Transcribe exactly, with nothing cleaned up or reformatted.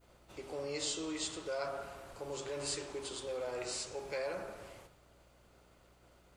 e com isso estudar como os grandes circuitos neurais operam